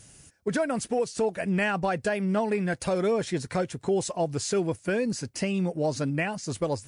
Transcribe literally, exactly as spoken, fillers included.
We're joined on Sports Talk now by Dame Nolene Taurua. She is the coach, of course, of the Silver Ferns. The team was announced, as well as